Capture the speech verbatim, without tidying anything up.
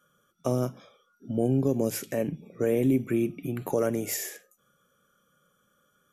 are monogamous and rarely breed in colonies.